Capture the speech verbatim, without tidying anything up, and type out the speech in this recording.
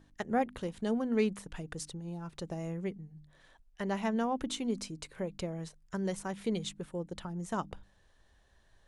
At Radcliffe, no one reads the papers to me after they are written, and I have no opportunity to correct errors unless I finish before the time is up.